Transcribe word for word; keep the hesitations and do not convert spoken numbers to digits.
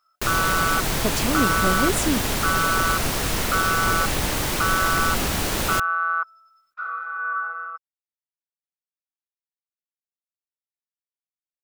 But tell me, where is he?